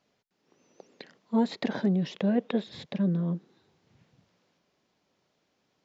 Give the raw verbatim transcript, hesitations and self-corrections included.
астрахань а что это за страна